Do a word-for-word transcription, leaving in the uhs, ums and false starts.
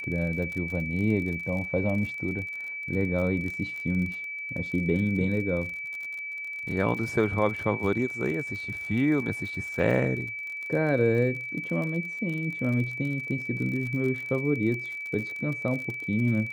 da, da Viúva Negra, então faz uma mistura legal aí desses filmes. Eu achei bem, bem legal. E é um dos seus hobbies favoritos aí? Assistir filme, assistir série? Cara, é, ultimamente sim, ultimamente tem, tem sido um dos meus favoritos, pra descansar um pouquinho, né?